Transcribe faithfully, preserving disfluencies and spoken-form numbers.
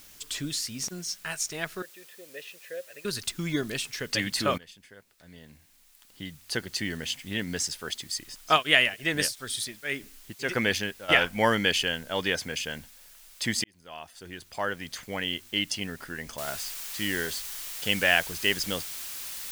two seasons at Stanford due to a mission trip. I think it was a two-year mission trip. Due to a mission trip. I mean, he took a two-year mission trip. He didn't miss his first two seasons. Oh yeah, yeah, he didn't miss yeah. his first two seasons. But he, he took he a mission, uh, yeah. Mormon mission, L D S mission, two seasons off. So he was part of the twenty eighteen recruiting class. Two years, came back, was Davis Mills